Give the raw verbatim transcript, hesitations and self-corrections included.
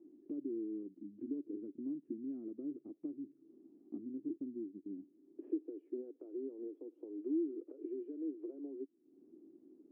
Pas de, du Lot, exactement. Tu es né à la base à Paris, en mille neuf cent soixante-douze, je me souviens. C'est ça, je suis né à Paris en mille neuf cent soixante-douze. J'ai jamais vraiment vécu